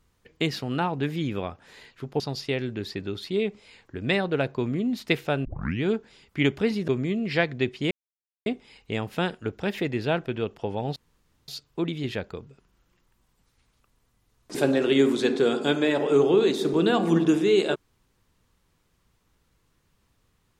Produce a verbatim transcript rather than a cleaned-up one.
et son art de vivre. Je vous propose l'essentiel de ces dossiers. Le maire de la commune, Stéphane Lieu, puis le président de la commune, Jacques Despiers, et enfin le préfet des Alpes de Haute-Provence, Olivier Jacob. Stéphane Delrieux, vous êtes un maire heureux et ce bonheur, vous le devez à